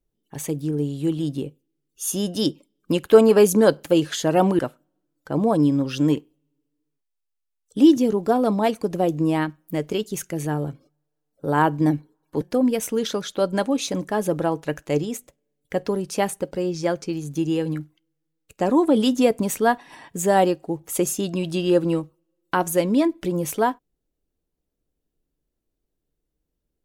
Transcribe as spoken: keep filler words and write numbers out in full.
— осадила ее Лидия. «Сиди, никто не возьмет твоих шаромыров. Кому они нужны?» Лидия ругала Мальку два дня, на третий сказала: «Ладно». Потом я слышал, что одного щенка забрал тракторист, который часто проезжал через деревню. Второго Лидия отнесла за реку в соседнюю деревню, а взамен принесла